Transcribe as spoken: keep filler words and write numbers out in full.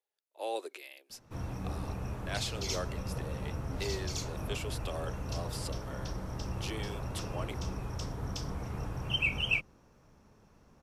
all the games. Uh, National Yard Games Day is the official start of summer, June twentieth.